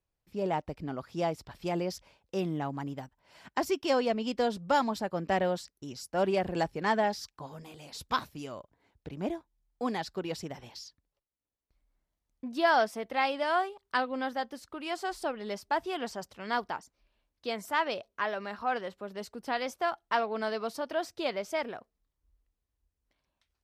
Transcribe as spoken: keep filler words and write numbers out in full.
y la tecnología espaciales en la humanidad. Así que hoy, amiguitos, vamos a contaros historias relacionadas con el espacio. Primero, unas curiosidades. Yo os he traído hoy algunos datos curiosos sobre el espacio y los astronautas. Quién sabe, a lo mejor después de escuchar esto, alguno de vosotros quiere serlo.